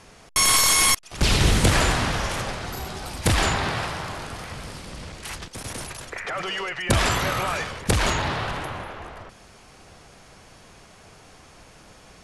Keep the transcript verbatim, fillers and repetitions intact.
Counter U A V up, stand live.